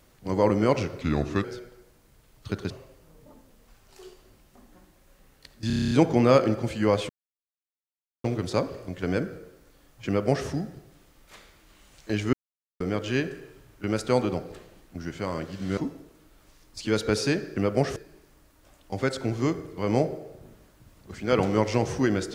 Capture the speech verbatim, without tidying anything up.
On va voir le merge, qui est en fait très très... Disons qu'on a une configuration comme ça, donc la même. J'ai ma branche foo, et je veux merger le master dedans. Donc je vais faire un guide merge. Ce qui va se passer, j'ai ma branche foo. En fait, ce qu'on veut vraiment, au final, en mergeant foo et master,